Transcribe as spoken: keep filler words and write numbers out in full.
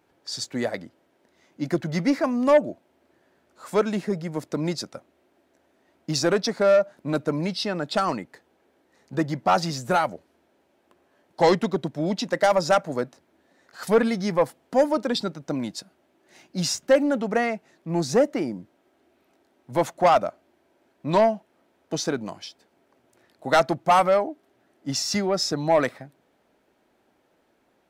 с тояги. И като ги биха много, хвърлиха ги в тъмницата и заръчаха на тъмничния началник да ги пази здраво, който като получи такава заповед, хвърли ги в по-вътрешната тъмница и стегна добре нозете им в клада, но посред нощ. Когато Павел и Сила се молеха,